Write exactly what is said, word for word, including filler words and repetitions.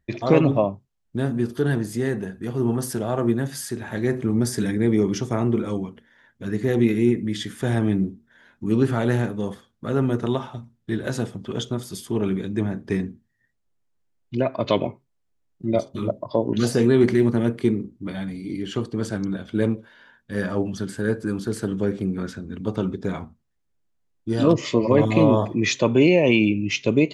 عربي. اتقنها. لا بيتقنها بزيادة، بياخد الممثل العربي نفس الحاجات اللي الممثل الأجنبي هو بيشوفها عنده الأول، بعد كده بي إيه بيشفها منه ويضيف عليها إضافة، بعد ما يطلعها للأسف ما بتبقاش نفس الصورة اللي بيقدمها التاني. لا طبعا. لا لا الممثل خالص. الأجنبي تلاقيه متمكن، يعني شفت مثلا من أفلام آه، أو مسلسلات زي مسلسل الفايكنج مثلا، البطل بتاعه يا اوف، فايكنج الله. مش طبيعي، مش طبيعي